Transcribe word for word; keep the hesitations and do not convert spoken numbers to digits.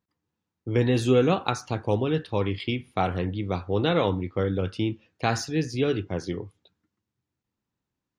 ونزوئلا از تکامل تاریخی، فرهنگی و هنر آمریکای لاتین تأثیر زیادی پذیرفت.